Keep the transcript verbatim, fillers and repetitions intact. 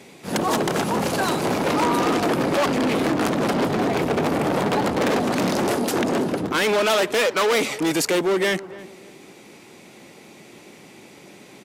I ain't going out like that. No way. Need the skateboard game?